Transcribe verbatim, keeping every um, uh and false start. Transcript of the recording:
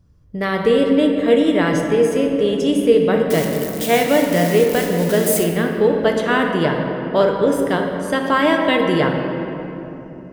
नादेर ने खड़ी रास्ते से तेजी से बढ़कर खैबर दर्रे पर मुगल सेना को पछाड़ दिया और उसका सफाया कर दिया।